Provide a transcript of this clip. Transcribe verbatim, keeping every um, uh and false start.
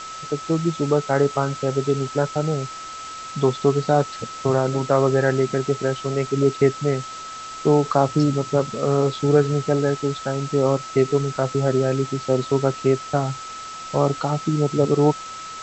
कह सकते हो कि सुबह साढ़े पाँच छह बजे निकला था मैं दोस्तों के साथ, थोड़ा लूटा वगैरह लेकर के फ्रेश होने के लिए खेत में। तो काफी मतलब अ, सूरज निकल रहे थे उस टाइम पे, और खेतों में काफी हरियाली थी, सरसों का खेत था। और काफी मतलब रोड